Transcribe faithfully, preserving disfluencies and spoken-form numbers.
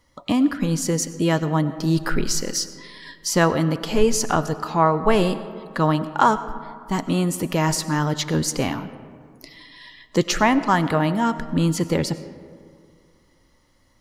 increases, the other one decreases. So in the case of the car weight going up, that means the gas mileage goes down. The trend line going up means that there's a